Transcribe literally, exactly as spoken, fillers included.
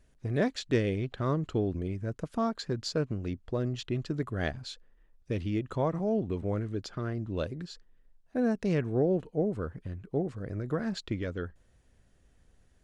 The next day Tom told me that the fox had suddenly plunged into the grass, that he had caught hold of one of its hind legs, and that they had rolled over and over in the grass together.